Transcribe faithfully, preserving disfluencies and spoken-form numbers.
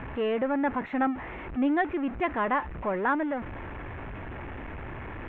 കേടുവന്ന ഭക്ഷണം നിങ്ങൾക്ക് വിറ്റ കട കൊള്ളാമല്ലോ.